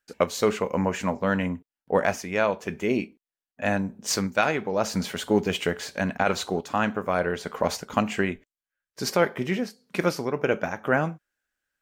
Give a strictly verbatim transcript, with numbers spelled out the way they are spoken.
of social emotional learning, or S E L, to date, and some valuable lessons for school districts and out-of-school time providers across the country. To start, could you just give us a little bit of background?